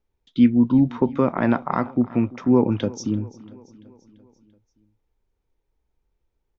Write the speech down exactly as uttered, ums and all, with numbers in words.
die Voodoo-Puppe einer Akupunktur unterziehen.